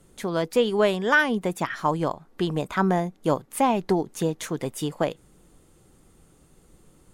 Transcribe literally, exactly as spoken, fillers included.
除了这一位 LINE 的假好友，避免他们有再度接触的机会。